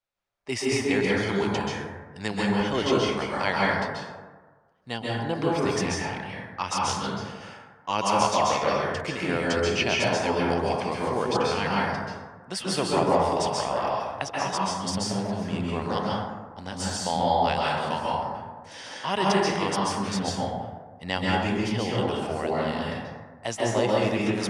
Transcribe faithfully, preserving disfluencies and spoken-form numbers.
They stayed there during the winter, and then went pillaging from Ireland. Now, a number of things happened here. Osmond, Odd's foster brother, took an arrow to the chest while they were walking through a forest in Ireland. This was a rough hospital, as Osmond was someone whom he had grown up on that small island farm. Odd had taken Osmond from his home, and now he had been killed in a foreign land. As the life faded from his